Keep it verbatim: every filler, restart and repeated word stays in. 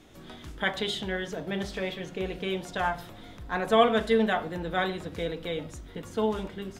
practitioners, administrators, Gaelic Games staff, and it's all about doing that within the values of Gaelic Games. It's so inclusive.